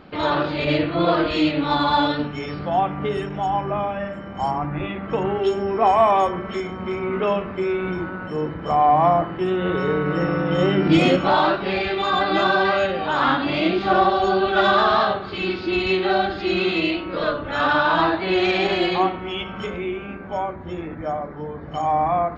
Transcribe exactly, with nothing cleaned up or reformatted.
পথের পরিমল পথের মলয় আনে সৌরভ চিরটি সুপ্রাতে পথের মলয় আনে সৌরভ চিরটি সুপ্রাতে আমি সেই পথে যাব।